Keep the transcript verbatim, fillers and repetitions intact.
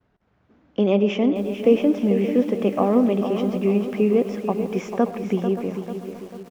In addition, patients may refuse to take oral medications during periods of disturbed behavior.